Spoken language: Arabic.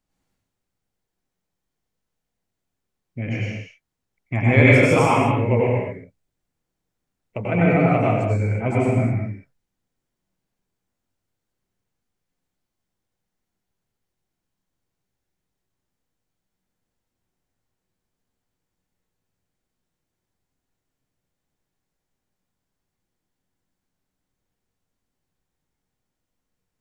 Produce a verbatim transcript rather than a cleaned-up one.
ماشي. يعني هي الاساس صعب الموضوع. طب انا الامتع بالنسبه لي عايز افهم.